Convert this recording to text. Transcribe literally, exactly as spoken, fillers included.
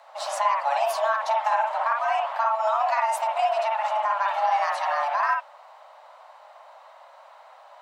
Și să ne acoliți nu acceptă rândul capului ca un om care este prim vicepreședinte al Partidului Național Liberal?